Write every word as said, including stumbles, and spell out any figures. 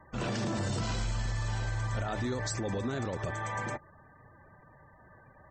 Radio Slobodna Evropa.